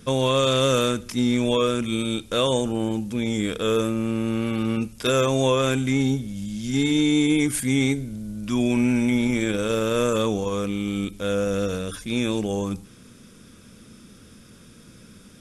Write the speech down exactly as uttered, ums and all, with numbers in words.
السماوات والأرض أنت وليي في الدنيا والآخرة